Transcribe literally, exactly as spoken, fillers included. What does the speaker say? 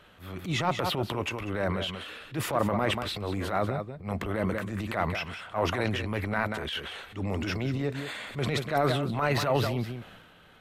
e já passou por outros programas de forma mais personalizada, num programa que dedicámos aos grandes magnatas do mundo dos mídia, mas neste caso mais aos índios.